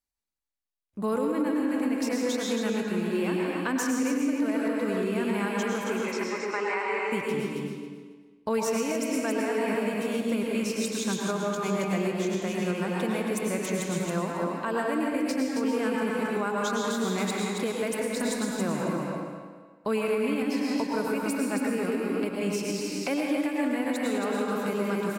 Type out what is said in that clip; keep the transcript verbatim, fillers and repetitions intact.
Μπορούμε να δούμε την εξέχουσα δύναμη του Ηλία, αν συγκρίνουμε το έργο του Ηλία με άλλους προφήτες από την Παλαιά Διαθήκη. Ο Ισαΐας στην Παλαιά Διαθήκη είπε επίσης στους ανθρώπους να εγκαταλείψουν τα είδωλα και να επιστρέψουν στον Θεό, αλλά δεν υπήρξαν πολλοί άνθρωποι που άκουσαν τις φωνές του και επέστρεψαν στον Θεό. Ο Ιερεμίας, ο προφήτης των δακρύων, επίσης, έλεγε κάθε μέρα στο λαό του το θέλημα του